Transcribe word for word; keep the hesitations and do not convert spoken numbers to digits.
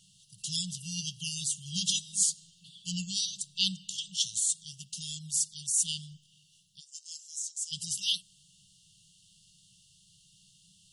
Claimed to be the various religions in the world, unconscious of the claims of some of the atheistic scientists like